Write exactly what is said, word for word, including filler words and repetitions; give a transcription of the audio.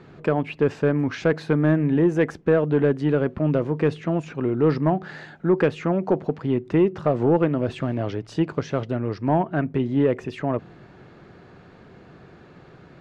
quarante-huit F M où chaque semaine, les experts de l'A D I L répondent à vos questions sur le logement, location, copropriété, travaux, rénovation énergétique, recherche d'un logement, impayé, accession à la